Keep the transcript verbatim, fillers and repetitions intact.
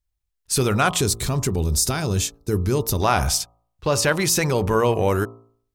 So they're not just comfortable and stylish, they're built to last. Plus, every single Burrow order